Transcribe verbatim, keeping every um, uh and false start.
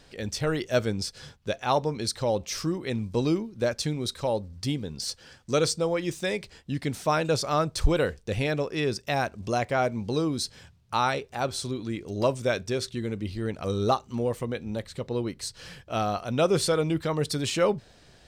and Terry Evans. The album is called True in Blue. That tune was called Demons. Let us know what you think. You can find us on Twitter. The handle is at Black Eyed and Blues. I absolutely love that disc. You're going to be hearing a lot more from it in the next couple of weeks. Uh, another set of newcomers to the show.